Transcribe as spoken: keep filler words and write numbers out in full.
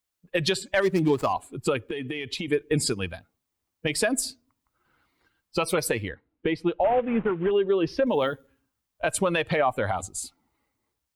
it just, everything goes off. It's like they, they achieve it instantly then. Make sense? So that's what I say here. Basically, all these are really, really similar. That's when they pay off their houses.